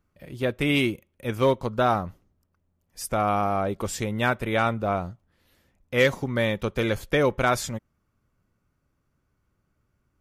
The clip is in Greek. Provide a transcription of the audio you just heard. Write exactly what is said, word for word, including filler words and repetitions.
γιατί εδώ κοντά στα είκοσι εννιά τριάντα έχουμε το τελευταίο πράσινο